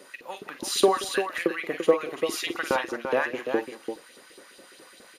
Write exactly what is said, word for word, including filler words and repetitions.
Open source memory controller can be synchronized and dynamic.